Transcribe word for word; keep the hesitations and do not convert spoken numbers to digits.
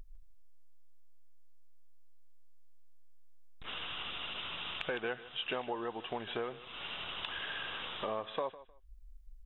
Hey there, it's John Boy Rebel twenty-seven. Uh, saw